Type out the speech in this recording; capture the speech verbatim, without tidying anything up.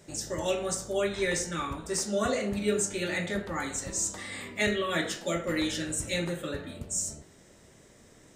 For almost four years now to small and medium-scale enterprises and large corporations in the Philippines.